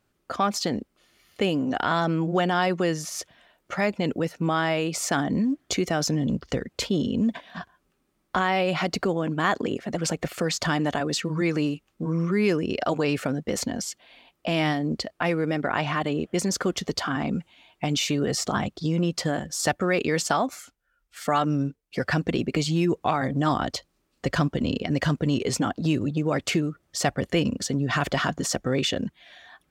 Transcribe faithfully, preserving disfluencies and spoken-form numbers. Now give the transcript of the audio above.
constant thing. Um, when I was pregnant with my son, two thousand thirteen, I had to go on mat leave. And that was like the first time that I was really, really away from the business. And I remember I had a business coach at the time, and she was like, you need to separate yourself from your company because you are not the company and the company is not you. You are two separate things and you have to have this separation.